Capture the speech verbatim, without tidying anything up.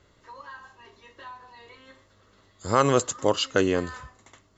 ганвест порш кайен